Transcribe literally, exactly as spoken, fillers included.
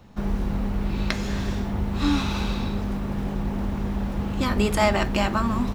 อยากดีใจแบบแกบ้างเนาะ